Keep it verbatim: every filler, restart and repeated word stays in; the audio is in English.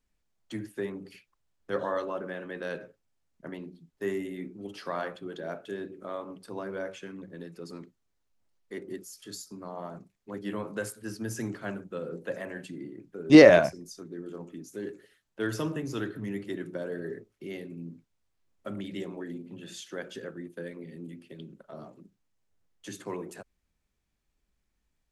do think there are a lot of anime that, I mean, they will try to adapt it um, to live action, and it doesn't, it, it's just not, like, you don't, that's, this missing kind of the the energy, the yeah. essence of the original piece. There, there are some things that are communicated better in a medium where you can just stretch everything and you can um, just totally tell